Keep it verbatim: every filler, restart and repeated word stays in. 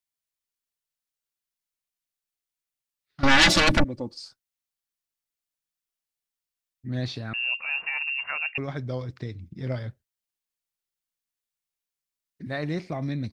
ماشي هات البطاطس. ماشي يا عم، كل واحد دوق التاني، ايه رأيك؟ لا اللي يطلع منك.